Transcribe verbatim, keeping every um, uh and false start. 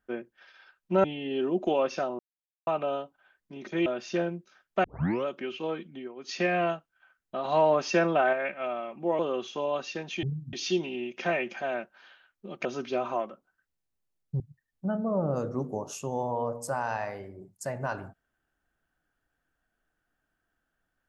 对，那你如果想的话呢，你可以呃先办个，比如说旅游签啊，然后先来呃莫尔，或者说先去悉尼看一看，呃，可是比较好的。嗯，那么如果说在在那里